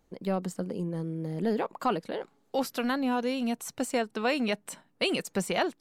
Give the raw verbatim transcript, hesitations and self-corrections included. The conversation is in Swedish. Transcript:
Jag beställde in en löjrom, Kalix-löjrom. Ostronen, ja, det är inget speciellt. Det var inget, inget speciellt.